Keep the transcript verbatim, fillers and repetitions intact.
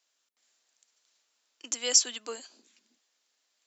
две судьбы